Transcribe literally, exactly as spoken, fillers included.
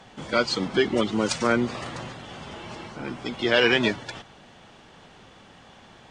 Got some big ones, my friend. I didn't think you had it in you.